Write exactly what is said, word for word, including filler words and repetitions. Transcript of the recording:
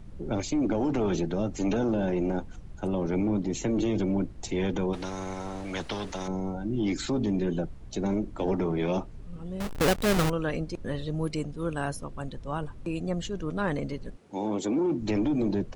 Sing go to the Zindala in a hello remote, the same J remote theatre, the method, and exuding the Chidan go to you. Lapton Nola in remote in Dula, so on the Dwala. Yam should do nine in it. Oh, the mood didn't do it.